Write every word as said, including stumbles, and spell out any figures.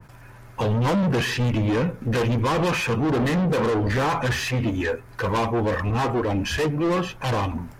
El nom d'Assíria derivava segurament d'abreujar Assíria, que va governar durant segles Aram.